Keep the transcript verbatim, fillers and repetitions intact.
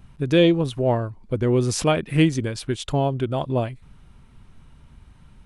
The day was warm, but there was a slight haziness which Tom did not like.